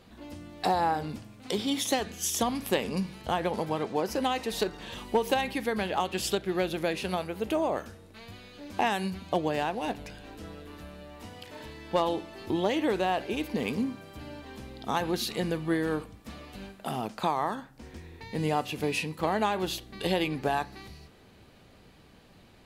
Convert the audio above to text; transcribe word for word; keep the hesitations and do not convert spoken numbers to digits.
And he said something, I don't know what it was, and I just said, well, thank you very much. I'll just slip your reservation under the door. And away I went. Well, later that evening, I was in the rear uh, car, in the observation car, and I was heading back